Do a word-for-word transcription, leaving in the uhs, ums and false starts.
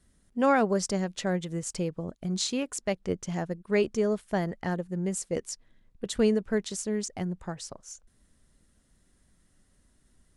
Nora was to have charge of this table, and she expected to have a great deal of fun out of the misfits between the purchasers and the parcels.